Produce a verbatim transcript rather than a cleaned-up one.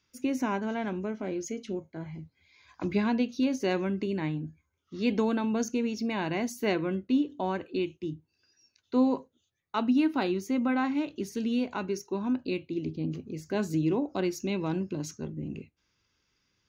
इसके साथ वाला नंबर फाइव से छोटा है। अब यहाँ देखिए सेवेंटी नाइन, ये दो नंबर्स के बीच में आ रहा है सेवेंटी और एटी, तो अब ये फाइव से बड़ा है इसलिए अब इसको हम एटी लिखेंगे, इसका ज़ीरो और इसमें वन प्लस कर देंगे।